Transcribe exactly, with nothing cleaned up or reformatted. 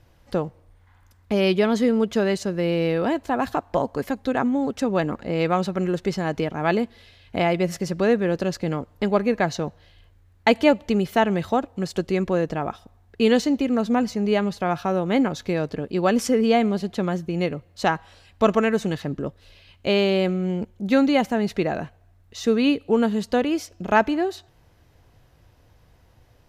Eh, yo no soy mucho de eso de eh, trabaja poco y factura mucho. Bueno, eh, vamos a poner los pies en la tierra, ¿vale? Eh, hay veces que se puede, pero otras que no. En cualquier caso, hay que optimizar mejor nuestro tiempo de trabajo. Y no sentirnos mal si un día hemos trabajado menos que otro. Igual ese día hemos hecho más dinero. O sea, por poneros un ejemplo. Eh, yo un día estaba inspirada. Subí unos stories rápidos